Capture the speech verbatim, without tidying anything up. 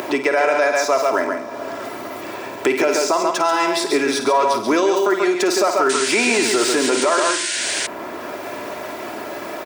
to get out of that suffering. Because sometimes it is God's will for you to suffer. Jesus in the garden